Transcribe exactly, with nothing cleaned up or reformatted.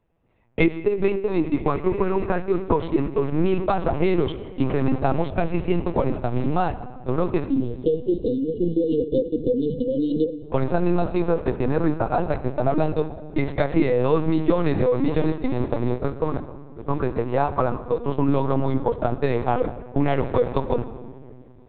Este veinte veinticuatro fueron casi doscientos mil pasajeros, incrementamos casi ciento cuarenta mil más. Yo creo que con esas mismas cifras que tiene Rita Alta, que están hablando, es casi de dos millones, de dos millones quinientos mil personas. Pues hombre, sería para nosotros un logro muy importante dejar un aeropuerto con